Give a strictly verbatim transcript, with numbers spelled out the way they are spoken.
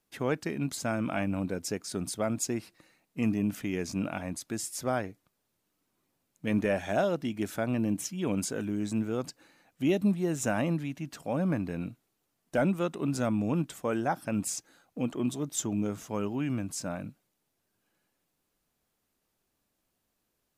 heute in Psalm hundertsechsundzwanzig in den Versen eins bis zwei. Wenn der Herr die Gefangenen Zions erlösen wird, werden wir sein wie die Träumenden. Dann wird unser Mund voll Lachens und unsere Zunge voll Rühmens sein.